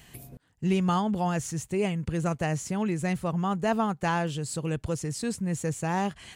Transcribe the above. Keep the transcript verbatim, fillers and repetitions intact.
Les membres ont assisté à une présentation les informant davantage sur le processus nécessaire